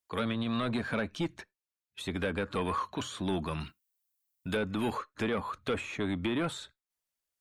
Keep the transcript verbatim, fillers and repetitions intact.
Кроме немногих ракит, всегда готовых к услугам, до двух-трех тощих берез,